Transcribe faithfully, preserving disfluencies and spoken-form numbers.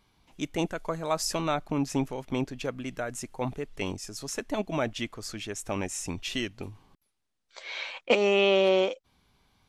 e tenta correlacionar com o desenvolvimento de habilidades e competências. Você tem alguma dica ou sugestão nesse sentido? É...